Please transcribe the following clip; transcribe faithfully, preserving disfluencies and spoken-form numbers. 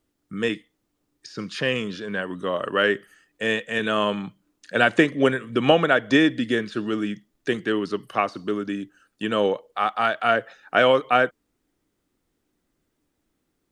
make some change in that regard, right? And and um and I think when it, the moment I did begin to really think there was a possibility, you know, I I I I, I